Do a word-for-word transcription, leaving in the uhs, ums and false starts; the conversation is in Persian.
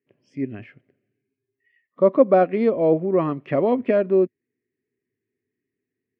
سیر نشد. کاکا بقیه آهو رو هم کباب کرد و